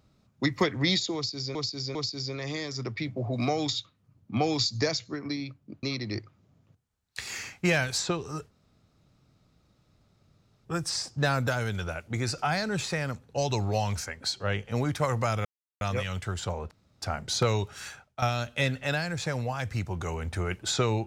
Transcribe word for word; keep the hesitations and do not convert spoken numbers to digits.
We put resources and resources in the hands of the people who most, most desperately needed it. Yeah, so let's now dive into that, because I understand all the wrong things, right? And we talk about it on yep. the Young Turks all the time. So, uh, and, and I understand why people go into it. So